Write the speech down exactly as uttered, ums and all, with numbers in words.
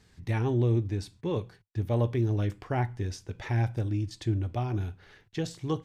download this book, Developing a Life Practice, The Path That Leads to Nibbana. Just look